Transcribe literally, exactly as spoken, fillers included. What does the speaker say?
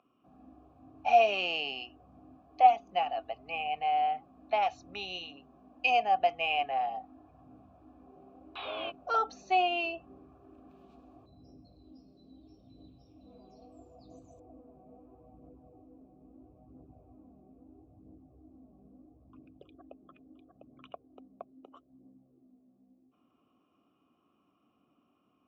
Hey, that's not a banana. That's me in a banana. Oopsie.